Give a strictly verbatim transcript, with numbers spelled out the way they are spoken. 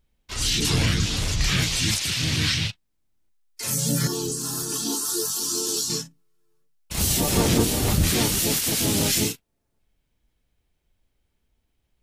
Technology.